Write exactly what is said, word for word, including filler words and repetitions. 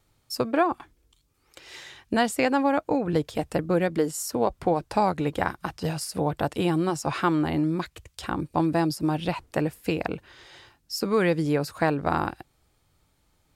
Så bra. När sedan våra olikheter börjar bli så påtagliga att vi har svårt att enas och hamna i en maktkamp om vem som har rätt eller fel, så börjar vi ge oss själva